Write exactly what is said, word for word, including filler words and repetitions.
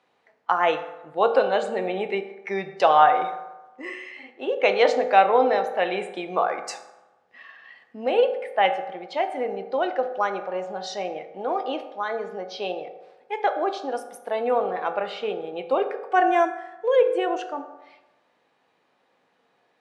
Ай, вот он наш знаменитый good day. И, конечно, коронный австралийский mate. Mate, кстати, примечателен не только в плане произношения, но и в плане значения. Это очень распространенное обращение не только к парням, но и к девушкам.